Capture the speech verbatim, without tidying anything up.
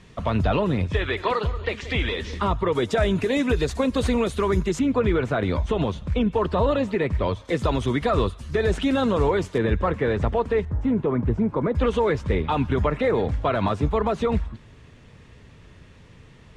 Pantalones de Decor Textiles. Aprovecha increíbles descuentos en nuestro veinticinco aniversario. Somos importadores directos. Estamos ubicados de la esquina noroeste del Parque de Zapote, ciento veinticinco metros oeste. Amplio parqueo. Para más información,